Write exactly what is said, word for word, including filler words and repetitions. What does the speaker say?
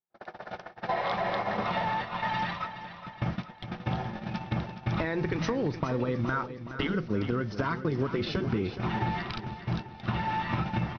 And the controls, by the way, map beautifully. They're exactly what they should be.